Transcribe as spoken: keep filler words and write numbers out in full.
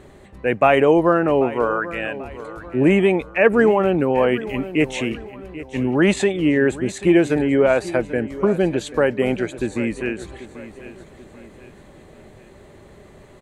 They bite over and over again, leaving everyone annoyed and itchy. In recent years, mosquitoes in the U S have been proven to spread dangerous diseases.